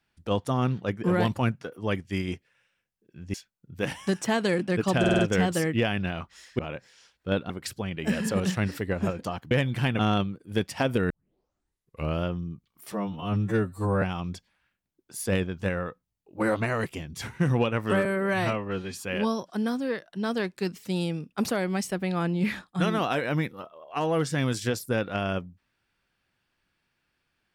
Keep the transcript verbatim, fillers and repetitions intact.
built on. Like right. at one point, like the the the, the tether, they're the called tethered. the tethered. Yeah, I know. We got it, but I've explained it yet, so I was trying to figure out how to talk. And kind of um the tethered um from underground say that they're we're Americans or whatever, right, right, right. however they say it. Well, another another good theme. I'm sorry, am I stepping on you? On no, no. I, I mean, all I was saying was just that. Uh,